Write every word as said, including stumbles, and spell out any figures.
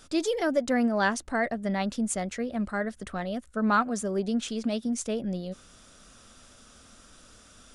Did you know that during the last part of the nineteenth century and part of the twentieth, Vermont was the leading cheese-making state in the U S?